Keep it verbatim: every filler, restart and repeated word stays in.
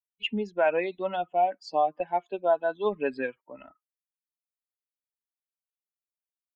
یک میز برای دو نفر ساعت هفت بعد از ظهر رزرو کنم.